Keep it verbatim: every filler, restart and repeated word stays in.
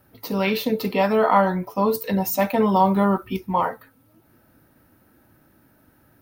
Mutilation together are enclosed in a second longer repeat mark.